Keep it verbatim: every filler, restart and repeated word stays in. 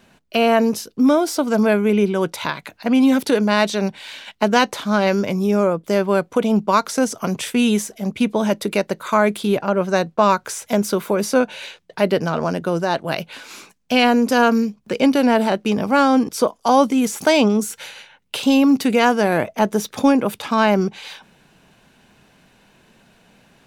And most of them were really low tech. I mean, you have to imagine at that time in Europe, they were putting boxes on trees and people had to get the car key out of that box and so forth. So I did not want to go that way. And um, the internet had been around. So all these things came together at this point of time.